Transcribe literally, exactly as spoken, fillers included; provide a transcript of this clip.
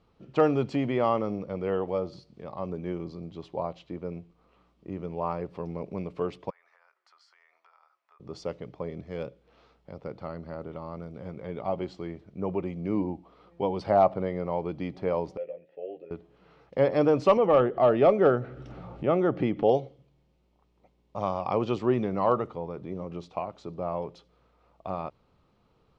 turned the T V on, and, and there it was, you know, on the news, and just watched even even live from when the first plane hit to seeing the, the second plane hit. At that time, had it on, and, and, and obviously nobody knew what was happening and all the details that unfolded. And, and then some of our, our younger younger people, uh, I was just reading an article that, you know, just talks about uh,